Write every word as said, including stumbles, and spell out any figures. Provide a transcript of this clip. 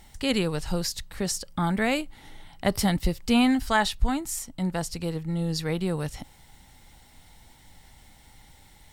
Scadia with host Chris Andre. At ten fifteen, Flashpoints, investigative news radio with